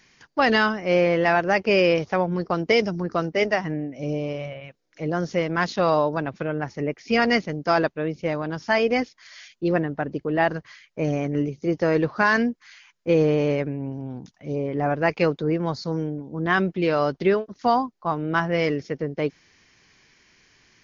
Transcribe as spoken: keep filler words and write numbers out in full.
Bueno, eh, la verdad que estamos muy contentos, muy contentas. En, eh, el once de mayo, bueno, fueron las elecciones en toda la provincia de Buenos Aires y, bueno, en particular eh, en el distrito de Luján. Eh, eh, la verdad que obtuvimos un, un amplio triunfo con más del setenta y